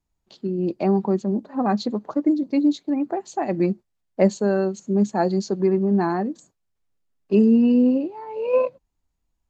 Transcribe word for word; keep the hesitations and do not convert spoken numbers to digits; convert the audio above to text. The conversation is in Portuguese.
que é uma coisa muito relativa, porque tem, tem gente que nem percebe essas mensagens subliminares. E